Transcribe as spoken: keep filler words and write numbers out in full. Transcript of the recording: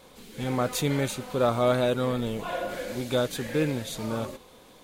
Me and my teammates, we put our hard hat on and we got to business. And uh,